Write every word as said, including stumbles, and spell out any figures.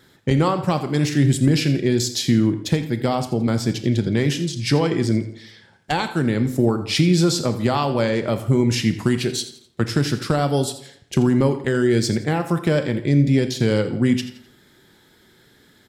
A nonprofit ministry whose mission is to take the gospel message into the nations. Joy is an acronym for Jesus of Yahweh, of whom she preaches. Patricia travels to remote areas in Africa and India to reach